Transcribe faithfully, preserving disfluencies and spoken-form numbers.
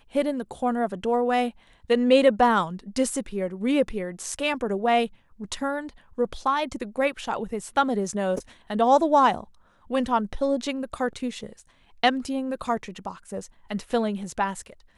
hid in the corner of a doorway, then made a bound, disappeared, reappeared, scampered away, returned, replied to the grape shot with his thumb at his nose, and all the while went on pillaging the cartouches, emptying the cartridge boxes, and filling his basket,